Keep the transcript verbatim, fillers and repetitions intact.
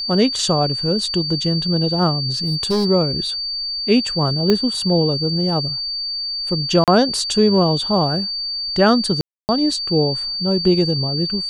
On each side of her stood the gentlemen-at-arms in two rows, each one a little smaller than the other, from giants two miles high down to the tiniest dwarf no bigger than my little